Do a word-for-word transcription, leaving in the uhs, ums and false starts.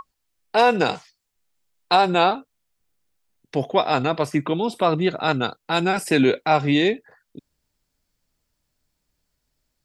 Anna. Anna. Pourquoi Anna? Parce qu'il commence par dire Anna. Anna, c'est le arrière